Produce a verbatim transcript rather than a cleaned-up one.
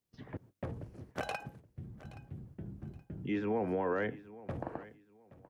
Use one more, right?